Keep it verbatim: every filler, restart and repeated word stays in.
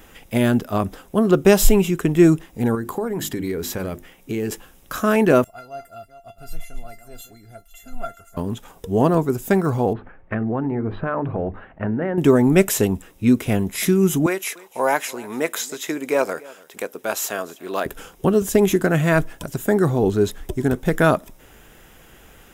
And um, one of the best things you can do in a recording studio setup is kind of, I like a, a position like this where you have two microphones, one over the finger holes and one near the sound hole, and then during mixing you can choose which or actually mix the two together to get the best sound that you like. One of the things you're going to have at the finger holes is you're going to pick up